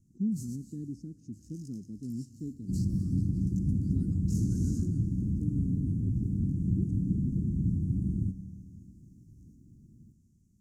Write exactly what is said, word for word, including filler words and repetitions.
पूण हांवें त्या दिसाक शिक्षक जावपाचो निश्चय केलो आनी शिक्षक जालो. तो म्हत्वाचो निर्णय म्हाका जिवनांत खूब उपयोगी पडलो.